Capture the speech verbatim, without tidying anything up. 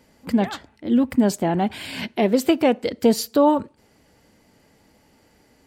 Knač, ja. Luknjaste, a ne. E, veste, kaj testo